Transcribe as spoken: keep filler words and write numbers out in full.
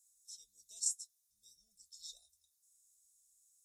Pieds modestes mais non négligeables.